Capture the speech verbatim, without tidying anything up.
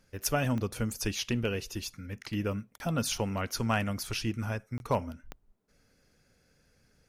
Bei zweihundertfünfzig stimmberechtigten Mitgliedern kann es schon mal zu Meinungsverschiedenheiten kommen.